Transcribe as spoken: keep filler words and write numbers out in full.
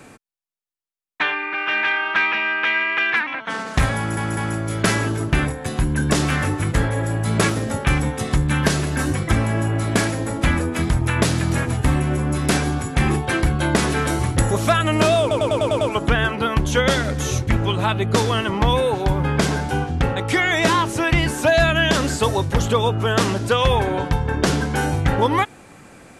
Abandoned church, people hardly go anymore. And curiosity set in, so we pushed open the door. Well,